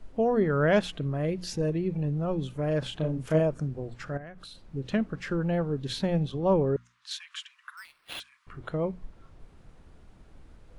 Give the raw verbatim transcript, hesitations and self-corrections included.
Poirier estimates that even in those vast unfathomable tracts, the temperature never descends lower than sixty degrees at Procope.